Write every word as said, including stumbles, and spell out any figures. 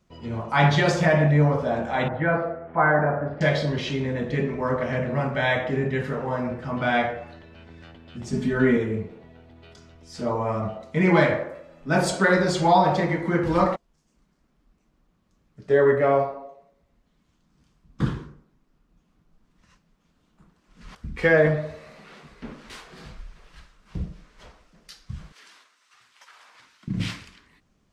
You know, I just had to deal with that. I just fired up this texture machine and it didn't work. I had to run back, get a different one, come back. It's infuriating. So uh, anyway, let's spray this wall and take a quick look. But there we go. Okay.